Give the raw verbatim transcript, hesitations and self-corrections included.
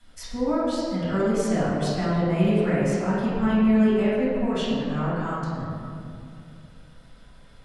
Explorers and early settlers found a native race occupying nearly every portion of our continent.